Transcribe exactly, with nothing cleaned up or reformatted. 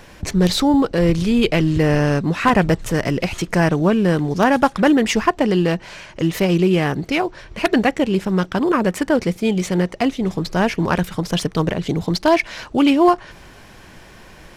مرسوم لمحاربة الاحتكار والمضاربة. قبل ما نمشيو حتى للفاعلية نتاعو نحب نذكر اللي فما قانون عدد ستة وثلاثين لسنة ألفين وخمسطاش ومؤرخ في خمسطاش سبتمبر ألفين وخمسطاش واللي هو